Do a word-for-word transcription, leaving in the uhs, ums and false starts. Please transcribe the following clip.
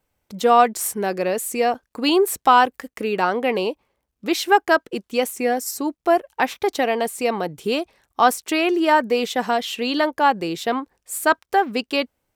George's नगरस्य Queen's park क्रीडाङ्गणे विश्वकप् इत्यस्य सूपर् अष्टचरणस्य मध्ये आस्ट्रेलिया देशः श्रीलङ्का देशं सप्त विकेट्